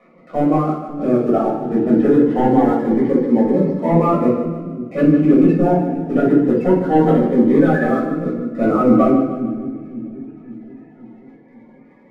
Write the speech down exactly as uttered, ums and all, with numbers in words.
Trauma äh, oder auch Congenital Trauma entwickelt zum Mobilitätstrauma, das kennen viele nicht so. Und dann gibt es das Schocktrauma, das kennt jeder, ja, keine Ahnung, wann